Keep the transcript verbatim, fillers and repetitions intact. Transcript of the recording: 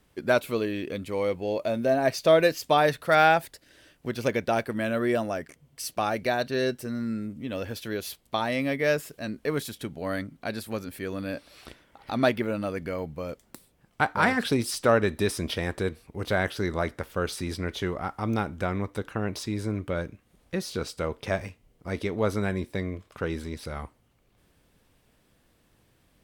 That's really enjoyable. And then I started Spycraft, which is like a documentary on like spy gadgets and, you know, the history of spying, I guess. And it was just too boring. I just wasn't feeling it. I might give it another go, but I, I actually started Disenchanted, which I actually liked the first season or two. I, I'm not done with the current season, but it's just okay. Like, it wasn't anything crazy, so.